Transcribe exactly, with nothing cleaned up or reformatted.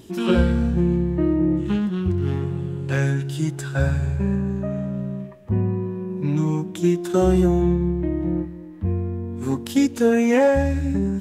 Elle quitterait, nous quitterions, vous quitteriez